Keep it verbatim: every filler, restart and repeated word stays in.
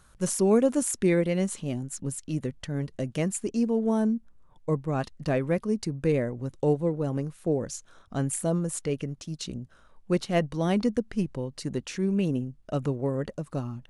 The sword of the Spirit in his hands was either turned against the evil one or brought directly to bear with overwhelming force on some mistaken teaching which had blinded the people to the true meaning of the Word of God.